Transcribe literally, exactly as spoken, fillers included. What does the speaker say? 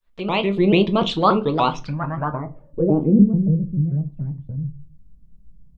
They might have remained much longer lost in one another, without anyone noticing their abstraction.